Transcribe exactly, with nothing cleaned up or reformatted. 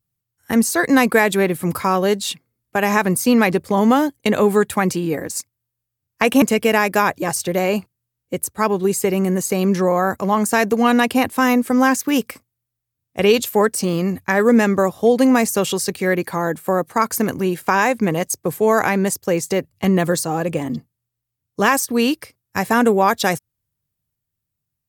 I'm certain I graduated from college, but I haven't seen my diploma in over twenty years. I can't ticket I got yesterday. It's probably sitting in the same drawer alongside the one I can't find from last week. At age fourteen, I remember holding my Social Security card for approximately five minutes before I misplaced it and never saw it again. Last week, I found a watch I